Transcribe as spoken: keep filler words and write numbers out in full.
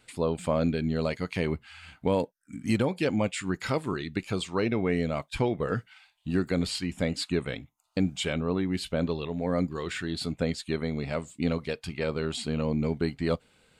flow fund. And you're like, okay, well, you don't get much recovery because right away in October, you're going to see Thanksgiving. And generally, we spend a little more on groceries and Thanksgiving. We have, you know, get-togethers, you know, no big deal.